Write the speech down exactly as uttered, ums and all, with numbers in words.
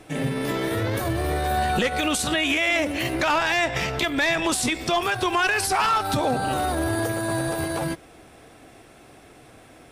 लेकिन उसने ये कहा है कि मैं मुसीबतों में तुम्हारे साथ हूं।